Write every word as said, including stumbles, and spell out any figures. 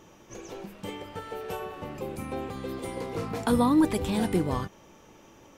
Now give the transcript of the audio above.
Along with the canopy walk,